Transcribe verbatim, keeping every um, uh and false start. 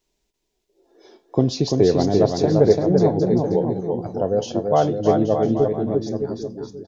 Consisteva nell'accendere fumo o fuoco, attraverso i quali veniva venduto il nostro gusto.